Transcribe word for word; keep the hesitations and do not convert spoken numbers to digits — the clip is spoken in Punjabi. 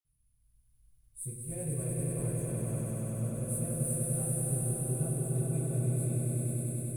ਸਿੱਖਿਆ ਰਿਵਾਇਤੀ ਪਾਠਸ਼ਾਲਾ ਮਦਰਸਿਆਂ ਦੇ ਸਿਧਾਂਤ ਤੇ ਗੁਰਕੁਲਾਂ ਵਿੱਚ ਨਿਰਮਿਤ ਬਣੀ ਸੀ।